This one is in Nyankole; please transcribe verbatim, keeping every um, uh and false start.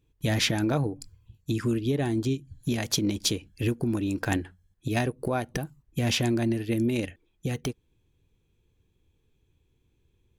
yashangaho ihuri ry'erangi ya kinekye ririkumurinkana, yarikwata yashanga niriremeera, yate